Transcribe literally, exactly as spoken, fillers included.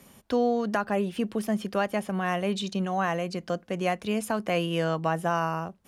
Tu, dacă ai fi pus în situația să mai alegi din nou, ai alege tot pediatrie sau te-ai baza